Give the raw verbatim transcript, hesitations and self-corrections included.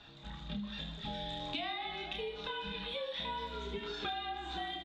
Gatekeeper, you have your birthday